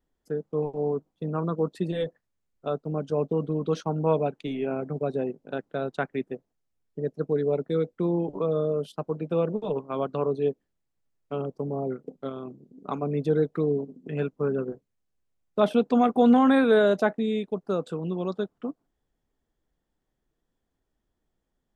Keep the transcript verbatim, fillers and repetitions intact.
আছে। তো চিন্তা ভাবনা করছি যে আহ, তোমার যত দ্রুত সম্ভব আর কি আহ, ঢোকা যায় একটা চাকরিতে। সেক্ষেত্রে পরিবারকেও একটু সাপোর্ট দিতে পারবো। আবার ধরো যে আহ, তোমার আহ, আমার নিজেরও একটু হেল্প হয়ে যাবে। তো আসলে তোমার কোন ধরনের আহ, চাকরি করতে যাচ্ছ বন্ধু, বলো তো একটু।